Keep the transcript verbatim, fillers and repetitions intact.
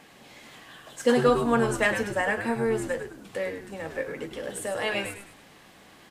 It's gonna go from one of those fancy designer covers, but they're, you know, a bit ridiculous. So anyways,